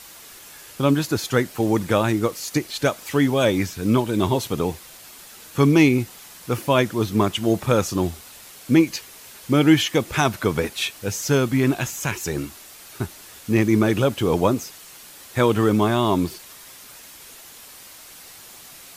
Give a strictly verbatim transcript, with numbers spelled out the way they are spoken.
But I'm just a straightforward guy who got stitched up three ways and not in a hospital. For me, the fight was much more personal. Meet Maruška Pavković, a Serbian assassin. Nearly made love to her once. Held her in my arms.